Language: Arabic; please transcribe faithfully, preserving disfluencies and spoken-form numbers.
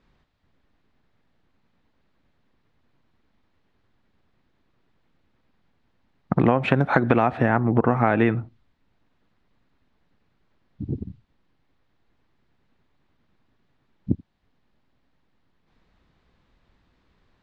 اللي هو مش هنضحك بالعافية يا عم، بالراحة علينا.